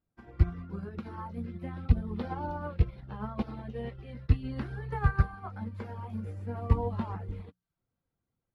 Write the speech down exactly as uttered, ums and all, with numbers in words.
We're driving down the road. I wonder if you know I'm trying so hard.